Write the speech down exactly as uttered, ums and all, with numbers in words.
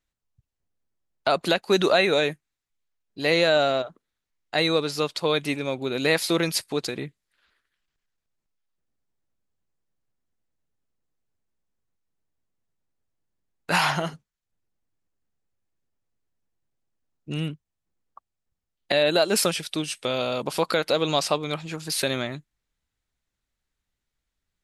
اه بلاك ويدو، ايوه ايوه. اللي هي، ايوه بالظبط، هو دي اللي موجوده، اللي هي فلورنس بوتري. امم. آه لا لسه ما شفتوش، ب... بفكر اتقابل مع اصحابي نروح نشوف في السينما يعني.